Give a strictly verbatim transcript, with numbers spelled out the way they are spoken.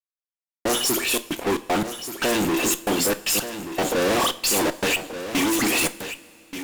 Instruction du programme, scène de session d'accès temporaire sur la page d'évolution.